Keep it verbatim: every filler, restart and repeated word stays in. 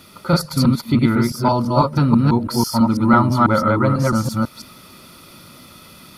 Custom figures hold open books on the grounds where a render